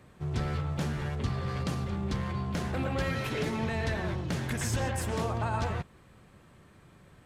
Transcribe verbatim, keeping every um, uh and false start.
And the rain came down, cassettes were out.